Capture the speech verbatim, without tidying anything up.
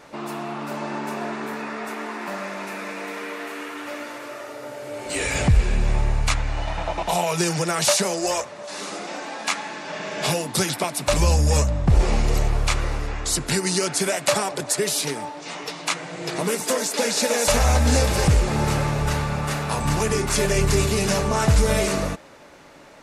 Yeah. All in when I show up. Whole place about to blow up. Superior to that competition. I'm in first place, yeah, that's how I'm living. I'm winning till they digging up my grave.